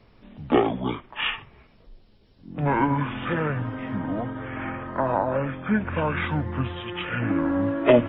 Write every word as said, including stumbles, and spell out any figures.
direction. Uh, thank you. Uh, I think I should visit him.